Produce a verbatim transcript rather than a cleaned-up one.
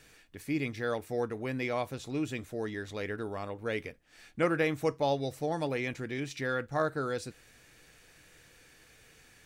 defeating Gerald Ford to win the office, losing four years later to Ronald Reagan. Notre Dame football will formally introduce Jared Parker as a